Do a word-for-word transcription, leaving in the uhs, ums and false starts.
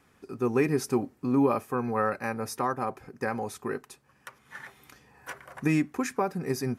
the latest Lua firmware and a startup demo script. The push button is in